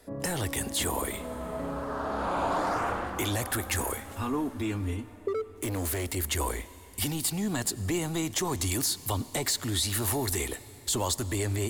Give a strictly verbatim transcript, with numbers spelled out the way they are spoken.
Elegant joy. Electric joy. Hallo B M W. Innovative joy. Geniet nu met B M W Joy Deals van exclusieve voordelen. Zoals de B M W